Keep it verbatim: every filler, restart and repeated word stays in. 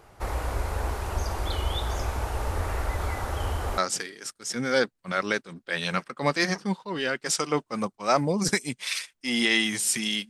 Ah, sí, es cuestión de ponerle tu empeño, ¿no? Pero como te dije, es un hobby, hay que hacerlo cuando podamos y, y, y si